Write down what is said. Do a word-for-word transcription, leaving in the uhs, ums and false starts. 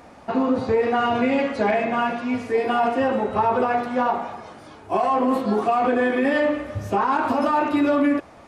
बहादुर सेना ने चाइना की सेना से मुकाबला किया और उस मुकाबले में सात हजार किलोमीटर